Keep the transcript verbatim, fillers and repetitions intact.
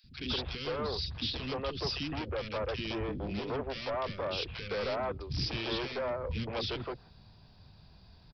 cristãos estão na torcida para que o novo Papa esperado seja uma pessoa